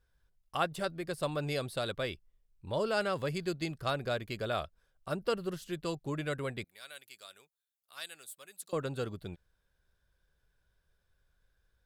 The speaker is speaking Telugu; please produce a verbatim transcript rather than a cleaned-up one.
ఆధ్యాత్మిక సంబంధి అంశాలపై మౌలానా వహీదుద్దీన్ ఖాన్ గారికి గల అంతర్దృష్టితో కూడినటువంటి జ్ఞానానికి గాను ఆయనను స్మరించుకోవడం జరుగుతుంది.